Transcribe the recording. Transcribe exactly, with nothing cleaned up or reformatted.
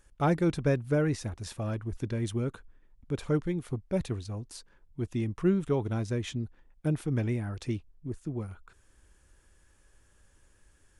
I go to bed very satisfied with the day's work, but hoping for better results with the improved organisation and familiarity with the work.